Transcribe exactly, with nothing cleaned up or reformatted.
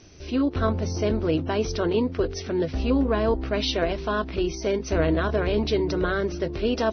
fuel pump assembly based on inputs from the fuel rail pressure F R P sensor and other engine demands. The P